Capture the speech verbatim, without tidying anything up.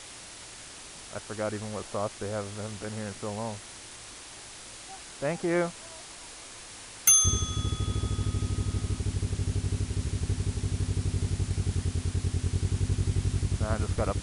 I forgot even what sauce they have. I haven't been here in so long. Thank you. Now I just gotta